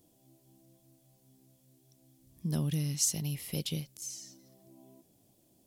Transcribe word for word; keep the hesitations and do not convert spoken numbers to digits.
Notice any fidgets,